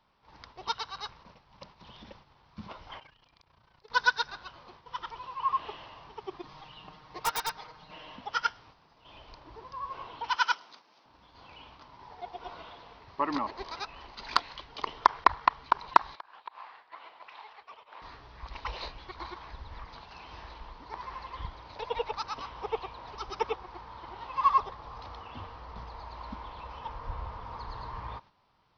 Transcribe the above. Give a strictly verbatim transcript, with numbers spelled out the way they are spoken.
Buttermilk.